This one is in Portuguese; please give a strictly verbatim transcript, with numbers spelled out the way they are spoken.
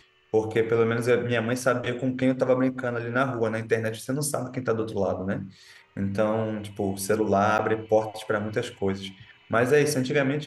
Porque pelo menos a minha mãe sabia com quem eu estava brincando ali na rua, na internet você não sabe quem está do outro lado, né? Então, tipo, o celular abre portas para muitas coisas. Mas é isso, antigamente